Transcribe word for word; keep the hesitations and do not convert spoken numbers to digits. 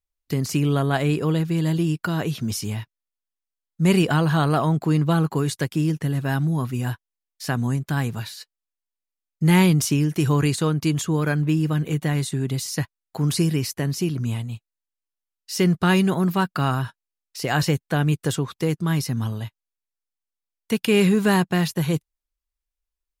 sillalla ei ole vielä liikaa ihmisiä. Meri alhaalla on kuin valkoista kiiltelevää muovia, samoin taivas. Näen silti horisontin suoran viivan etäisyydessä, kun siristän silmiäni. Sen paino on vakaa, se asettaa mittasuhteet maisemalle. Tekee hyvää päästä hetki.